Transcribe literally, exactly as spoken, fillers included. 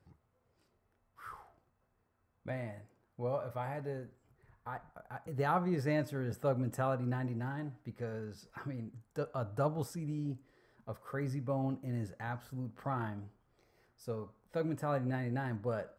Man, well, if I had to, I, I the obvious answer is Thug Mentality ninety-nine, because I mean a double C D of Crazy Bone in his absolute prime. So Thug Mentality ninety-nine, but